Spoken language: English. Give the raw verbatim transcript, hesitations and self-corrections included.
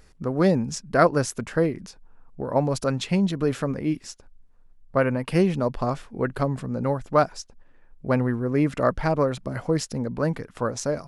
The winds, doubtless the trades, were almost unchangeably from the east, but an occasional puff would come from the northwest, when we relieved our paddlers by hoisting a blanket for a sail.